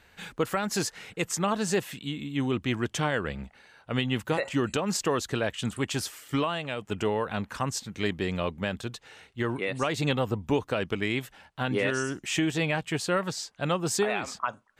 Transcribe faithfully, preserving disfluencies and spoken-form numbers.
But Francis, it's not as if you, you will be retiring. I mean, you've got your Dunnes Stores collections, which is flying out the door and constantly being augmented. You're yes. writing another book, I believe, and yes. you're shooting At Your Service, another series. I am. I'm,